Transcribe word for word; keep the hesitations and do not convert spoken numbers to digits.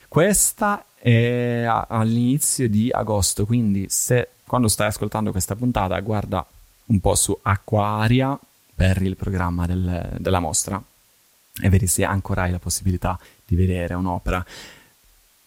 Questa è all'inizio di agosto, quindi se quando stai ascoltando questa puntata guarda un po' su Acquaria per il programma del, della mostra e vedi se ancora hai la possibilità di vedere un'opera.